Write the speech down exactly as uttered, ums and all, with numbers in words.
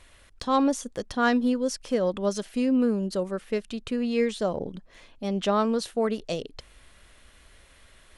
Thomas, at the time he was killed, was a few moons over fifty-two years old, and John was forty-eight.